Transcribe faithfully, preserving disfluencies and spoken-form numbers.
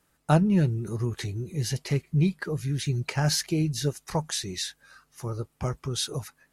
Onion routing is a technique of using cascades of proxies for the purpose of